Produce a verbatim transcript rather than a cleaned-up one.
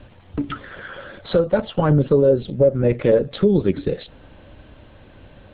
So that's why Mozilla's WebMaker tools exist.